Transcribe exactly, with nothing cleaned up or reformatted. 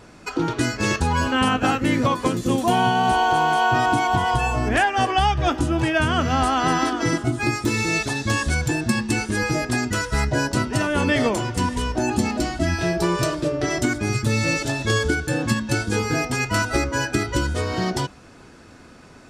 Nada dijo con su voz, pero habló con su mirada. Dígame, amigo.